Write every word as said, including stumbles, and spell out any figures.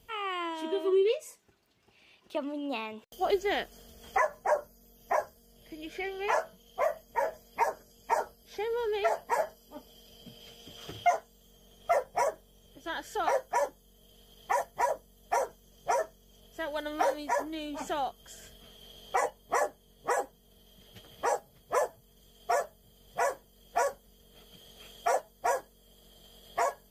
Should we go for movies? Come on, Nan. What is it? Can you show me? Show Mummy. Is that a sock? Is that one of Mummy's new socks?